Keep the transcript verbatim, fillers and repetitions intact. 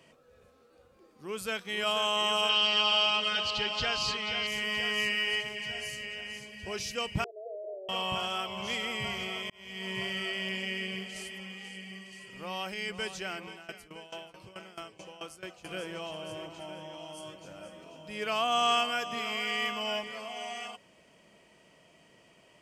روز قیامت که کسی پشت و پناهم نیست، راهی به جنت وا کنم با ذکر یا مادر. دیر آمدیم و